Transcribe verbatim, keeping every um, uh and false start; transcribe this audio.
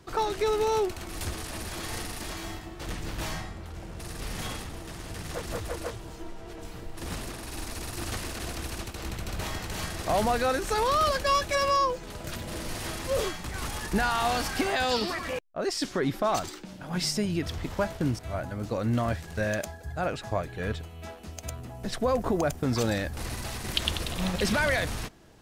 I can't kill them all. Oh my god, it's so hard! I can't kill them all! No, I was killed! Oh, this is pretty fun. Oh, I see, you get to pick weapons. Right, then we've got a knife there. That looks quite good. There's well cool weapons on it. It's Mario!